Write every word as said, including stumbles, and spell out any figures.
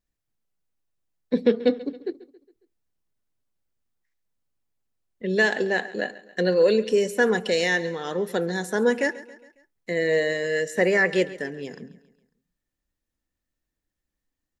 لا لا لا، انا بقول لك هي سمكة يعني معروفة انها سمكة، آه سريعة جدا يعني.